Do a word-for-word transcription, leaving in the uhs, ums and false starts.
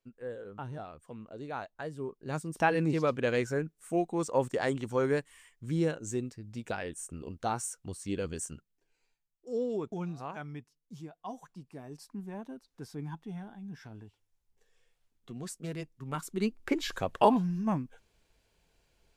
Äh, Ach ja, vom, also egal. Also, lass uns das Thema wieder wechseln. Fokus auf die eigentliche Folge. Wir sind die Geilsten und das muss jeder wissen. Oh, und damit ihr auch die Geilsten werdet, deswegen habt ihr hier eingeschaltet. Du musst mir den, du machst mir den Pinch Cup. Oh Mann.